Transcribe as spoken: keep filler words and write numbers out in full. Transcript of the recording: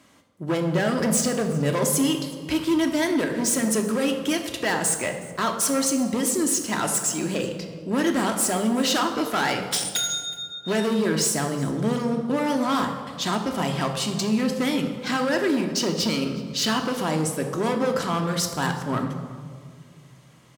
Window instead of middle seat? Picking a vendor who sends a great gift basket? Outsourcing business tasks you hate? What about selling with Shopify? Whether you're selling a little or a lot, Shopify helps you do your thing, however you cha-ching. Shopify is the global commerce platform